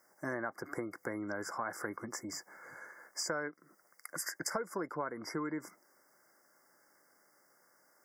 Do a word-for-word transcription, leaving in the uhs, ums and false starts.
and then up to pink being those high frequencies. So it's, it's hopefully quite intuitive.